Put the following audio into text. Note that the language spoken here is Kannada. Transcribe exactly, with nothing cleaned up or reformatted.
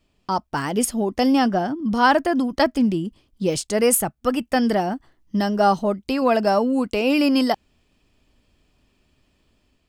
ಆ ಪ್ಯಾರಿಸ್ ಹೋಟಲ್ನ್ಯಾಗ ಭಾರತದ್ ಊಟಾತಿಂಡಿ ಎಷ್ಟರೇ ಸಪ್ಪಗಿತ್ತಂದ್ರ ನಂಗ ಹೊಟ್ಟಿ ಒಳಗ ಊಟೇ ಇಳಿನಿಲ್ಲ.